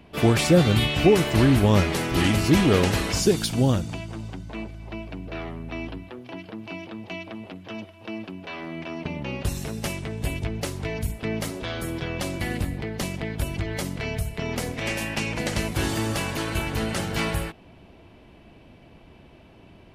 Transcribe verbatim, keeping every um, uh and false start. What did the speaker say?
four seven four three one, three zero six one.